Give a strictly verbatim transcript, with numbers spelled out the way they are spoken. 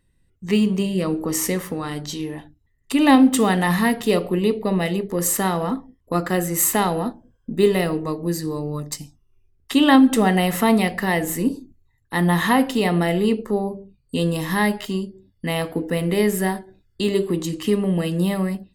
dhidi ya ukosefu wa ajira. Kila mtu ana haki ya kulipwa malipo sawa kwa kazi sawa bila ya ubaguzi wowote. Kila mtu anayefanya kazi ana haki ya malipo yenye haki na ya kupendeza ili kujikimu mwenyewe